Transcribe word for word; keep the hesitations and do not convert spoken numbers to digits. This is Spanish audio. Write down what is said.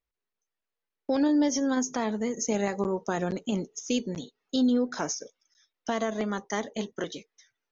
Unos meses más tarde se reagruparon en Sídney y Newcastle para rematar el proyecto.